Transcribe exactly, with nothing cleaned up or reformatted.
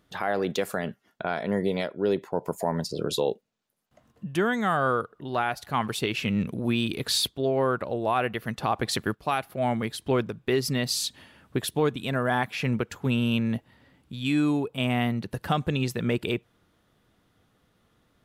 entirely different, uh, and you're going to get really poor performance as a result. During our last conversation, we explored a lot of different topics of your platform. We explored the business. We explored the interaction between you and the companies that make a